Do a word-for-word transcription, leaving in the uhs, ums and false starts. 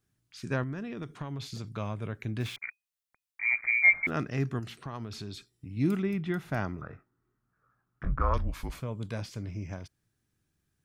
See, there are many of the promises of God that are conditional on Abram's promises. You lead your family, and God will fulfill the destiny he has.